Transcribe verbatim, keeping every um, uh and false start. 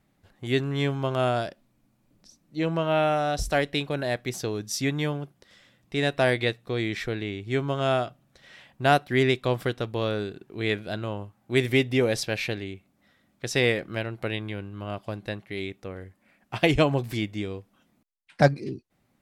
Yun yung mga yung mga starting ko na episodes, yun yung tina-target ko usually. Yung mga not really comfortable with ano, with video especially. Kasi meron pa rin yun, mga content creator. Ayaw mag-video. Tag